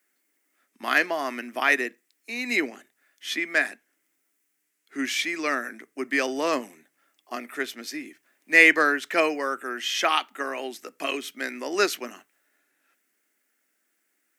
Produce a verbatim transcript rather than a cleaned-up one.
My mom invited anyone she met who she learned would be alone on Christmas Eve. Neighbors, co-workers, shop girls, the postman, the list went on.